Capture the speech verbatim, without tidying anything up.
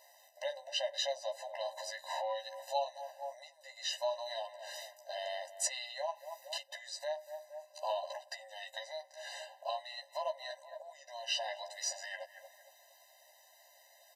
Brandon Bouchard is azzal foglalkozik, hogy van, mindig is van olyan e, célja kitűzve a rutinjai között, ami valamilyen újdonságot visz az életbe.